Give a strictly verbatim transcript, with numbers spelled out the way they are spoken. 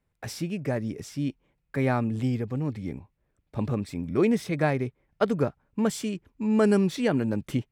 ꯑꯁꯤꯒꯤ ꯒꯥꯔꯤ ꯑꯁꯤ ꯀꯌꯥꯝ ꯂꯤꯔꯕꯅꯣꯗꯣ ꯌꯦꯡꯉꯨ꯫ ꯐꯝꯐꯝꯁꯤꯡ ꯂꯣꯏꯅ ꯁꯦꯒꯥꯏꯔꯦ ꯑꯗꯨꯒ ꯃꯁꯤ ꯃꯅꯝꯁꯨ ꯌꯥꯝꯅ ꯅꯝꯊꯤ꯫